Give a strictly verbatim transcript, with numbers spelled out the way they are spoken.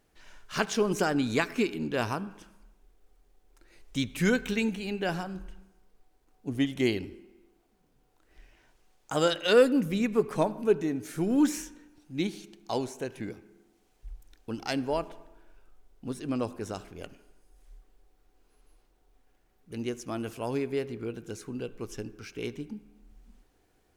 hat schon seine Jacke in der Hand, die Türklinke in der Hand und will gehen. Aber irgendwie bekommt man den Fuß nicht aus der Tür. Und ein Wort muss immer noch gesagt werden. Wenn jetzt meine Frau hier wäre, die würde das hundert Prozent bestätigen.